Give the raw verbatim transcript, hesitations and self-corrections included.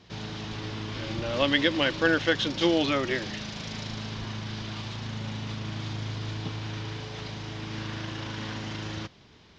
And uh, let me get my printer fixing tools out here.